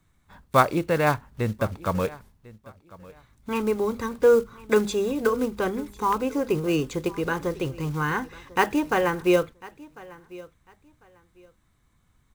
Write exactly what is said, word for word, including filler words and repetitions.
và Italia lên tầm cao mới. Ngày mười bốn tháng tư, đồng chí Đỗ Minh Tuấn, Phó Bí thư Tỉnh ủy, Chủ tịch Ủy ban nhân dân tỉnh Thanh Hóa đã tiếp và làm việc